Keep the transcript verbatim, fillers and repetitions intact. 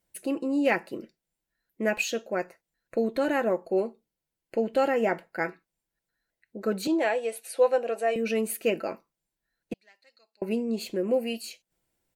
i nijakim. Na przykład półtora roku, półtora jabłka. Godzina jest słowem rodzaju żeńskiego i dlatego powinniśmy mówić